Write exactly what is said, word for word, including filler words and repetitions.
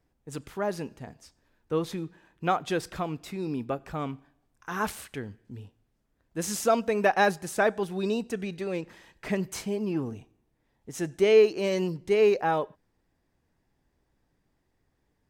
It's a present tense. Those who not just come to me, but come after me. This is something that as disciples we need to be doing continually. It's a day in, day out.